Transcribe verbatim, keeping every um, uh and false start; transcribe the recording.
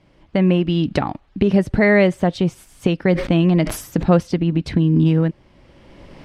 then maybe don't. Because prayer is such a sacred thing and it's supposed to be between you and